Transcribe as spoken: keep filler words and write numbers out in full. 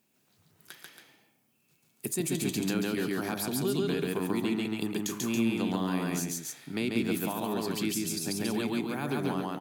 It's interesting to note here perhaps a little bit of reading in between the lines, maybe the followers of Jesus saying, you know, we'd rather want